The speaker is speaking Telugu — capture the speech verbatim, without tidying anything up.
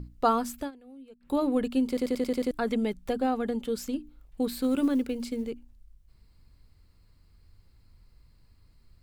పాస్తాను ఎక్కువ ఉడికించి అది మెత్తగా అవడం చూసి ఉస్సూరుమనిపించింది.